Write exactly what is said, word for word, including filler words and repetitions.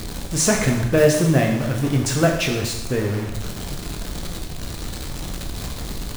The second bears the name of the intellectualist theory.